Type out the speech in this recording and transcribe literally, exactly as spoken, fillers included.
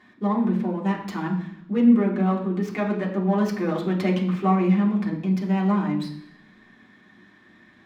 Long before that time, Winborough girlhood discovered that the Wallace girls were taking Florrie Hamilton into their lives.